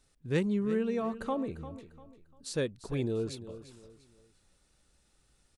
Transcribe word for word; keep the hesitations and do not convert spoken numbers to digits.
"Then you really are coming," said Queen Elizabeth.